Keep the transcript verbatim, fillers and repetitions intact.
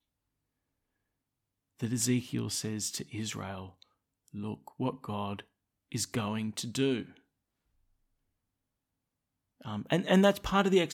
that Ezekiel says to Israel, look what God is going to do. Um, and, and that's part of the